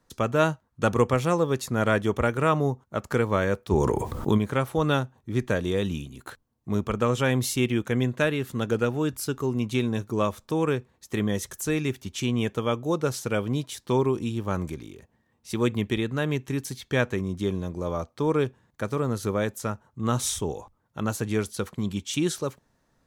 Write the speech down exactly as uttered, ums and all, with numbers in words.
Господа, добро пожаловать на радиопрограмму «Открывая Тору». У микрофона Виталий Алиник. Мы продолжаем серию комментариев на годовой цикл недельных глав Торы, стремясь к цели в течение этого года сравнить Тору и Евангелие. Сегодня перед нами тридцать пятая недельная глава Торы, которая называется «Насо». Она содержится в книге «Числа»,